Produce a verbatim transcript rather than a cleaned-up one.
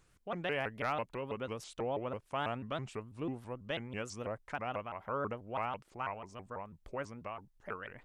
One day I galloped over to the store with a fine bunch of Louvre beignets that are cut out of a herd of wildflowers over on Poison Dog Prairie.